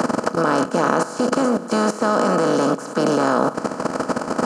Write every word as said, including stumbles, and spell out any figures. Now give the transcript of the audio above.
my guests, you can do so in the links below.